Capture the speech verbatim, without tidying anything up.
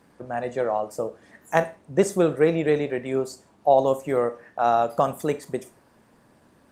manager also, and this will really really reduce all of your uh, conflicts between